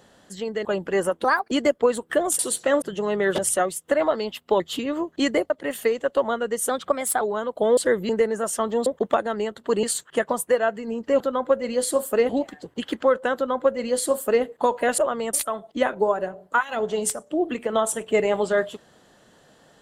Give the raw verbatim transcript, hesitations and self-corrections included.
de com a empresa atual e depois o cancelamento suspenso de um emergencial extremamente positivo e depois a prefeita tomando a decisão de começar o ano com o serviço de indenização de um o pagamento por isso, que é considerado ininterrupto, não poderia sofrer rupto e que, portanto, não poderia sofrer qualquer cancelamento. E agora, para a audiência pública, nós requeremos o artigo